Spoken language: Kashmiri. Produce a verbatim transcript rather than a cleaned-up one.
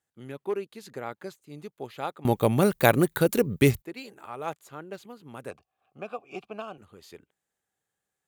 مےٚ کوٚر أکس گراكس تہنٛدِ پوشاک مکمل کرنہٕ خٲطرٕ بہترین آلات ژھانڈنس منٛز مدد۔ مےٚ گوٚو اطمینان حٲصل۔